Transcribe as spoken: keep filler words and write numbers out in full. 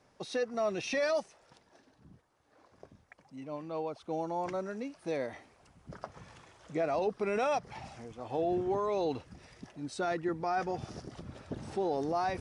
Sitting on the shelf, you don't know what's going on underneath there. You got to open it up. There's a whole world inside your Bible full of life